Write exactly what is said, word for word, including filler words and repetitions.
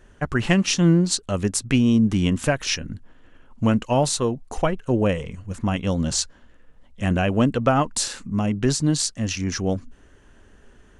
Apprehensions of its being the infection went also quite away with my illness, and I went about my business as usual.